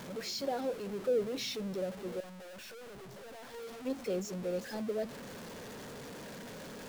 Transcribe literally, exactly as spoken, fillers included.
gushyiraho ibigo bibishingira kugira ngo bashobore gukora biteza imbere kandi